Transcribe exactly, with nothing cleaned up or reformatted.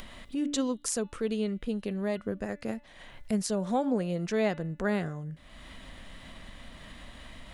You do look so pretty in pink and red, Rebecca, and so homely in drab and brown.